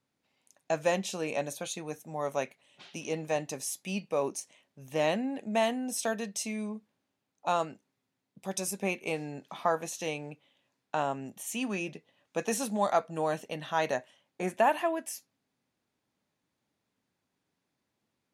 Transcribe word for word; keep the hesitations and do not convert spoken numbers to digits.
eventually, and especially with more of like the invent of speedboats, then men started to um, participate in harvesting um, seaweed, but this is more up north in Haida. Is that how it's